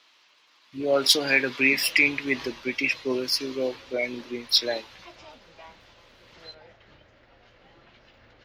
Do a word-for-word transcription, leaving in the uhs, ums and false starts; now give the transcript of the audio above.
He also had a brief stint with the British progressive rock band Queensrÿche.